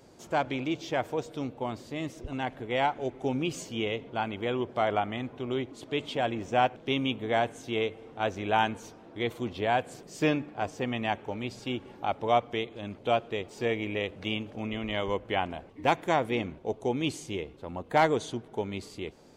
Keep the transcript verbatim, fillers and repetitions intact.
stabilit și a fost un consens în a crea o comisie la nivelul Parlamentului specializat pe migrație, azilanți, refugiați. Sunt asemenea comisii aproape în toate țările din Uniunea Europeană. Dacă avem o comisie sau măcar o subcomisie